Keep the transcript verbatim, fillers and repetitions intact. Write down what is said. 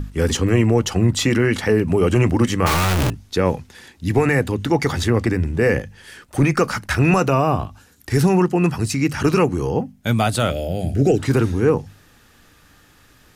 야, 저는 뭐 정치를 잘 뭐 여전히 모르지만 진짜 이번에 더 뜨겁게 관심을 갖게 됐는데 보니까 각 당마다 대선 후보를 뽑는 방식이 다르더라고요. 네, 맞아요. 뭐가 어떻게 다른 거예요?